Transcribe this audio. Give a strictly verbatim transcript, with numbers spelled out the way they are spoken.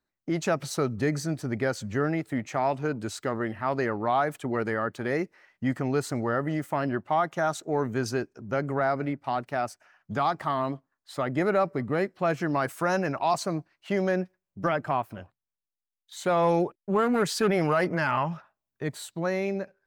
Each episode digs into the guest's journey through childhood, discovering how they arrived to where they are today. You can listen wherever you find your podcasts or visit the gravity podcast dot com. So I give it up with great pleasure, my friend and awesome human, Brett Kaufman. So where we're sitting right now, explain